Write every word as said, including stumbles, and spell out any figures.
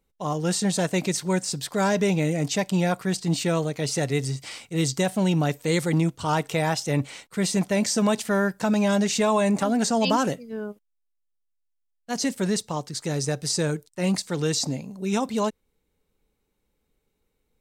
Uh, listeners, I think it's worth subscribing and, and checking out Kristen's show. Like I said, it is, it is definitely my favorite new podcast. And Kristen, thanks so much for coming on the show and telling us all Thank about you. it. That's it for this Politics Guys episode. Thanks for listening. We hope you like